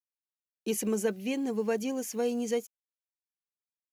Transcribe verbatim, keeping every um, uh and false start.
и самозабвенно выводила свои незатейливые